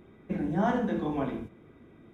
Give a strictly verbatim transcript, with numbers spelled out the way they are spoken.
யார் இந்த கோமாளி?